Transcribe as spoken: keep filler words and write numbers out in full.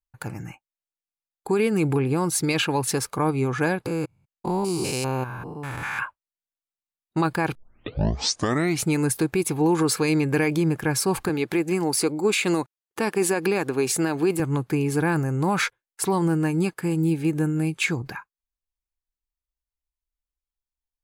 раковины. Куриный бульон смешивался с кровью жертвы. Макар, стараясь не наступить в лужу своими дорогими кроссовками, придвинулся к Гущину, так и заглядываясь на выдернутый из раны нож, словно на некое невиданное чудо.